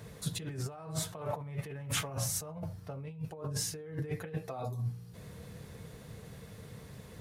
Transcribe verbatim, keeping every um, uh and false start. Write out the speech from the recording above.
utilizados para cometer a infração também pode ser decretado.